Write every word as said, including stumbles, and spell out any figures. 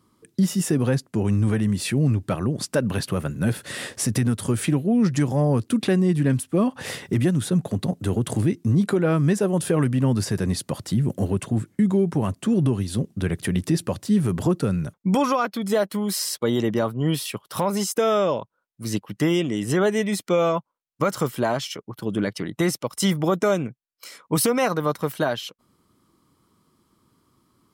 Ici c'est Brest pour une nouvelle émission où nous parlons Stade Brestois vingt-neuf. C'était notre fil rouge durant toute l'année du Lemsport. Eh bien nous sommes contents de retrouver Nicolas. Mais avant de faire le bilan de cette année sportive, on retrouve Hugo pour un tour d'horizon de l'actualité sportive bretonne. Bonjour à toutes et à tous, soyez les bienvenus sur Transistor. Vous écoutez Les Évadés du Sport, votre flash autour de l'actualité sportive bretonne. Au sommaire de votre flash,